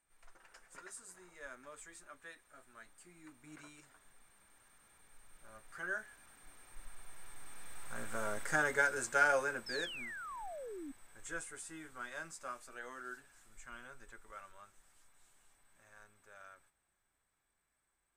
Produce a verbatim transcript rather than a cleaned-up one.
So this is the uh, most recent update of my Q U B D uh, printer. I've uh, kind of got this dialed in a bit, and I just received my end stops that I ordered from China. They took about a month, and uh,